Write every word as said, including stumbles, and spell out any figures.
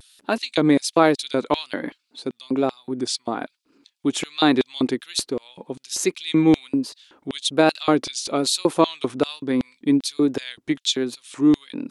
I think I may aspire to that honor, said Danglars with a smile, which reminded Monte Cristo of the sickly moons which bad artists are so fond of daubing into their pictures of ruin.